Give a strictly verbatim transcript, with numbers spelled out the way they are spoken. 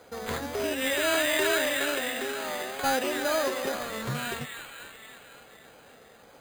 परलोक